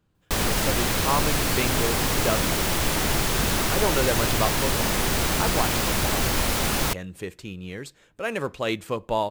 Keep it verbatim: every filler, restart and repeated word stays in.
of a common Bengal W. I don't know that much about football. I've watched football ten, fifteen years, but I never played football.